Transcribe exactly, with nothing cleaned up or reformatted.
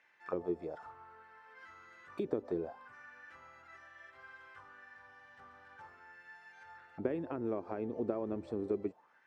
prawy wierch. I to tyle. Bain an Lochain udało nam się zdobyć